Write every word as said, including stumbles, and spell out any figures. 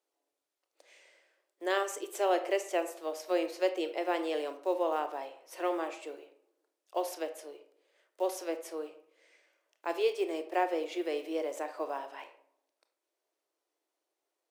Nás i celé kresťanstvo svojim svätým evanjeliom povolávaj, zhromažďuj, osvecuj, posvecuj a v jedinej pravej živej viere zachovávaj.